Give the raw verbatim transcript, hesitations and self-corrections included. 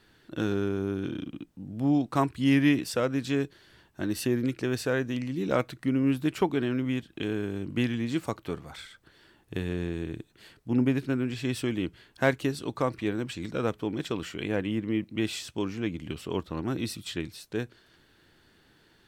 Ee, bu kamp yeri sadece hani serinlikle vesaire de ilgili değil, artık günümüzde çok önemli bir e, belirleyici faktör var. Ee, bunu belirtmeden önce şey söyleyeyim. Herkes o kamp yerine bir şekilde adapte olmaya çalışıyor. Yani yirmi beş sporcuyla gidiliyorsa ortalama İsviçre'de